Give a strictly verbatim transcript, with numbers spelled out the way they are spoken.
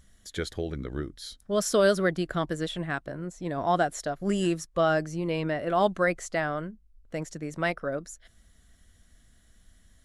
It's just holding the roots. Well, soil's where decomposition happens. You know, all that stuff. Leaves, bugs, you name it. It all breaks down thanks to these microbes.